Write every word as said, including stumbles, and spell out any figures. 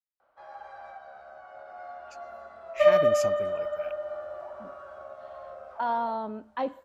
having something like that? Um, I